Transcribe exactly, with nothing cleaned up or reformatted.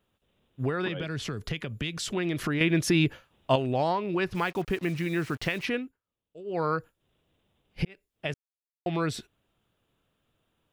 Where are they right. better served? Take a big swing in free agency along with Michael Pittman Junior's retention, or hit as homers